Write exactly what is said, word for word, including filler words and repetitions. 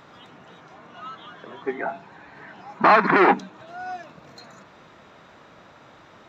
बहुत खूब।